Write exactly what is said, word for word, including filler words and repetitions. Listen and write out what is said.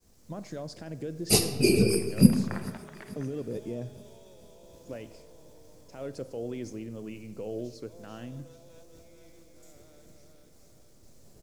Montreal's kind of good this year. A little bit, yeah. Like, Tyler Toffoli is leading the league in goals with nine.